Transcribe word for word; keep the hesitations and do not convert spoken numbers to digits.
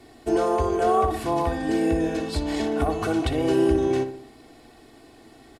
No, no, for years I'll contain